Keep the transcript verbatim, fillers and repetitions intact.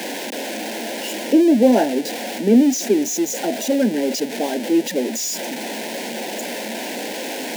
In the wild, many species are pollinated by beetles.